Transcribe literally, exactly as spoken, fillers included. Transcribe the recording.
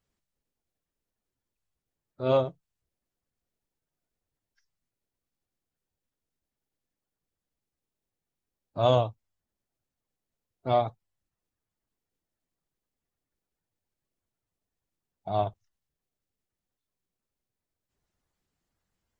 اه. اه. اه. اه.